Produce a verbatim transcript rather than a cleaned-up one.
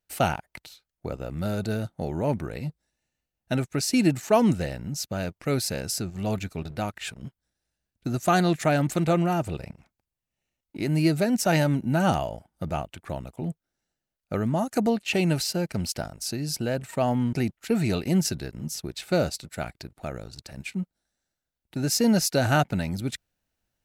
fact, whether murder or robbery, and have proceeded from thence by a process of logical deduction to the final triumphant unravelling. In the events I am now about to chronicle, a remarkable chain of circumstances led from the trivial incidents which first attracted Poirot's attention to the sinister happenings which